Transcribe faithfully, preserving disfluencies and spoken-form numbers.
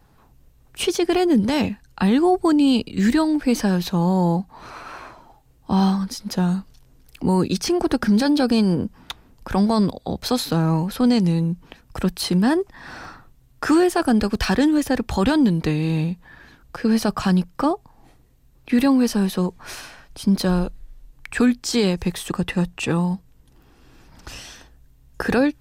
취직을 했는데 알고 보니 유령 회사여서 아 진짜 뭐 이 친구도 금전적인 그런 건 없었어요. 손에는. 그렇지만 그 회사 간다고 다른 회사를 버렸는데 그 회사 가니까 유령 회사에서 진짜 졸지의 백수가 되었죠. 그럴